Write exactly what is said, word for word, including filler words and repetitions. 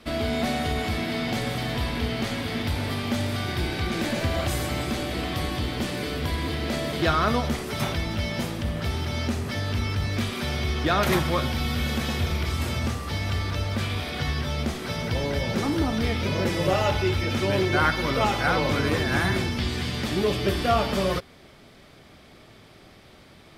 Piano. Piano che può... Oh. Mamma mia che regolati che sono spettacolo, uno spettacolo, eh? Uno spettacolo.